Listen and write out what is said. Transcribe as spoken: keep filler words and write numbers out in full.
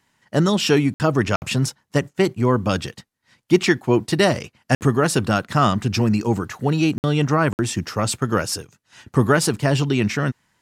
And they'll show you coverage options that fit your budget. Get your quote today at Progressive dot com to join the over twenty-eight million drivers who trust Progressive. Progressive Casualty Insurance.